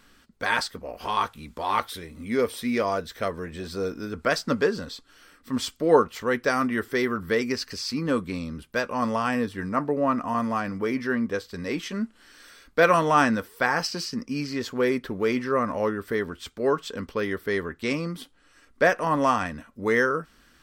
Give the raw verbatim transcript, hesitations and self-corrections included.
basketball, hockey, boxing, U F C odds coverage is the, the best in the business. From sports right down to your favorite Vegas casino games, BetOnline is your number one online wagering destination. BetOnline, the fastest and easiest way to wager on all your favorite sports and play your favorite games. BetOnline, where